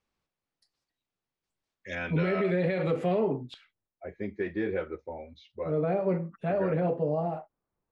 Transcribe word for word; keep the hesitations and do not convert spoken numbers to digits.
And well, maybe uh, they have the phones. I think they did have the phones, but well, that would that would help a lot.